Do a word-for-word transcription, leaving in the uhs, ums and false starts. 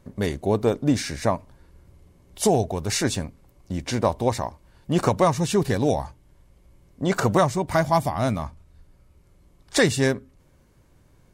美国的历史上做过的事情，你知道多少？你可不要说修铁路啊，你可不要说排华法案啊，这些